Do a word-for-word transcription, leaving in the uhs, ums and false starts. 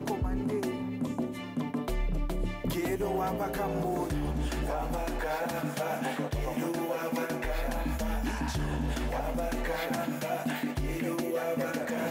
komande Quiero abacamono Abacaramba Quiero abacaramba Abacaramba Quiero abacaramba